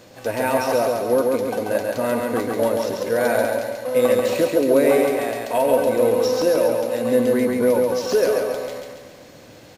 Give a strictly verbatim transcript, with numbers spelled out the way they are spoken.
the house got working from that concrete once it dried, and chip away at all of the old sill, and then rebuild the sill.